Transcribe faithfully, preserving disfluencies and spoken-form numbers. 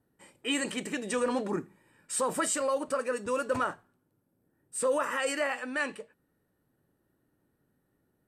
ciidankii tikada joogana ma burin soo fashil loogu talagalay dawladda ma soo waxa ilaha ammaanka